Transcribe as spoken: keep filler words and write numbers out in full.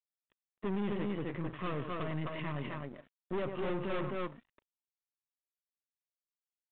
The music was composed by an Italian, Leopoldo